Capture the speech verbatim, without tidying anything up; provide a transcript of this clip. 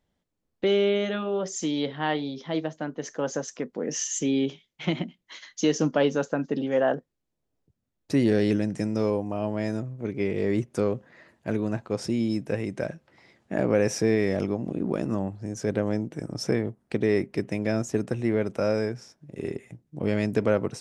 Pero sí, hay, hay bastantes cosas que pues sí, sí es un país bastante liberal. Sí, yo ahí lo entiendo más o menos porque he visto algunas cositas y tal. Me parece algo muy bueno, sinceramente. No sé, cree que tengan ciertas libertades, eh, obviamente para, pers-